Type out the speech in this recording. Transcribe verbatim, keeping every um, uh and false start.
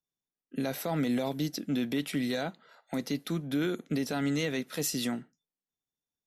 La forme et l'orbite de Betulia ont été toutes deux déterminées avec précision.